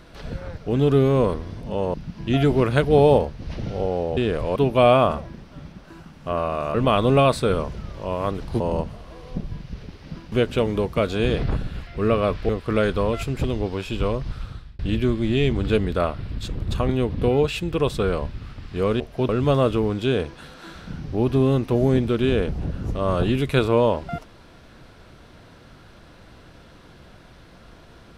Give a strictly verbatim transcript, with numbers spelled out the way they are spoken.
오늘은 어, 이륙을 하고 어, 어도가 아, 얼마 안 올라갔어요. 어, 한 구백 정도까지 올라갔고, 글라이더 춤추는 거 보시죠. 이륙이 문제입니다. 착륙도 힘들었어요. 열이 곧 얼마나 좋은지 모든 동호인들이 아, 이륙해서